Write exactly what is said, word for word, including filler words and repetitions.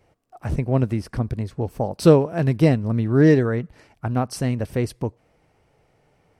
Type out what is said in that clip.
I think one of these companies will fall. So, and again, let me reiterate, I'm not saying that Facebook